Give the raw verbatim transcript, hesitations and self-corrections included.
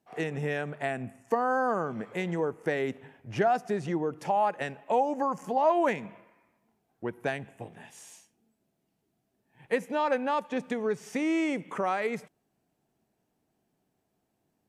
in him and firm in your faith, just as you were taught, and overflowing with thankfulness. It's not enough just to receive Christ.